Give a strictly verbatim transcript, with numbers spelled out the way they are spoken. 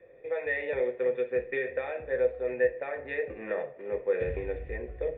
De ella me gusta mucho ese estilo y tal, pero son detalles, no, no puedo decir, lo siento.